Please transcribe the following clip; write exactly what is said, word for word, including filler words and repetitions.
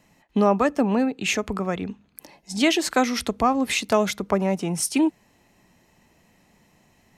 Но об этом мы еще поговорим. Здесь же скажу, что Павлов считал, что понятие «инстинкт»